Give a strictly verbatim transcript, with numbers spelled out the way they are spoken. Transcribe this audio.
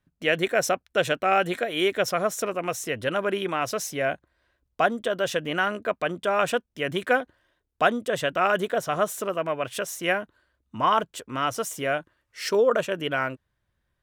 नवनवत्यधिकसप्तशताधिकएकसहस्रतमस्य January मासस्य पञ्चदशदिनाङ्कपञ्चाशत्यधिकपञ्चशताधिकसहस्रतमवर्षस्य मार्च् मासस्य षोडशदिनाङ्कः